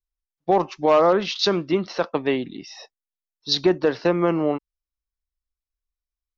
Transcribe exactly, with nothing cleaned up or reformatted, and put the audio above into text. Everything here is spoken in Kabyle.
Burǧ Buɛṛiṛij d tamdint taqbaylit, tezga-d ar tama n unnar.